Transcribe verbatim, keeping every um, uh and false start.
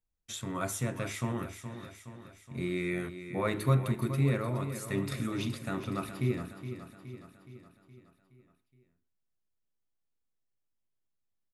sont assez attachants. Et euh, bon, et toi, de ton côté, alors, si t'as une trilogie qui t'a un peu marqué. euh,